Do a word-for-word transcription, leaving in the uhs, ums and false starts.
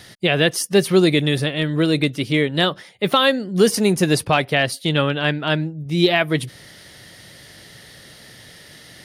Yeah, that's that's really good news and really good to hear. Now, if I'm listening to this podcast, you know, and I'm I'm the average